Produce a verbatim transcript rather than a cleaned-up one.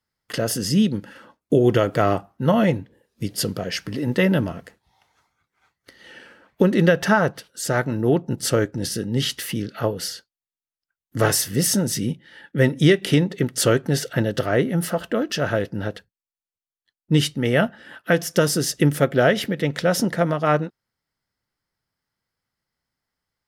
Klasse sieben oder gar neun, wie zum Beispiel in Dänemark. Und in der Tat sagen Notenzeugnisse nicht viel aus. Was wissen Sie, wenn Ihr Kind im Zeugnis eine drei im Fach Deutsch erhalten hat? Nicht mehr, als dass es im Vergleich mit den Klassenkameraden